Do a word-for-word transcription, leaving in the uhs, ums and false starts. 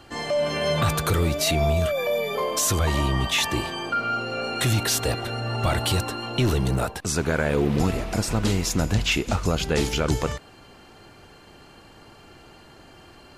Откройте мир своей мечты. Квикстеп. Паркет и ламинат. Загорая у моря, расслабляясь на даче, охлаждаясь в жару под...